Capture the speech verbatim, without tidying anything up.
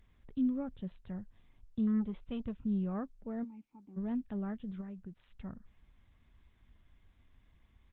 in Rochester, in the state of New York, where my father ran a large dry goods store.